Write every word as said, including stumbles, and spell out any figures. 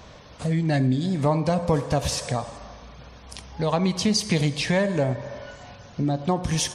à une amie, Wanda Poltawska. Leur amitié spirituelle est maintenant plus